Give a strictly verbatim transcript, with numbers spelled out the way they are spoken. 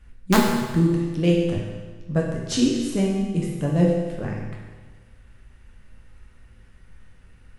You can do that later, but the chief thing is the left flank.